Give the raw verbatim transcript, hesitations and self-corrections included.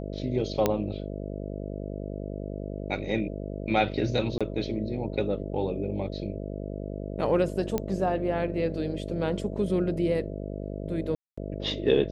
Helios falandır. Hani en merkezden uzaklaşabileceğim o kadar olabilir maksimum. Ya orası da çok güzel bir yer diye duymuştum. Ben çok huzurlu diye duydum. Evet.